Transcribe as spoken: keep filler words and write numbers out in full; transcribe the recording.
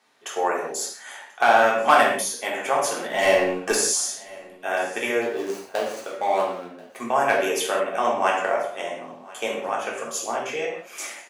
tutorials. Uh, my name's Andrew Johnson, and this uh, video is based on combined ideas from Alan Weintraub and Ken Reiter from SlideShare.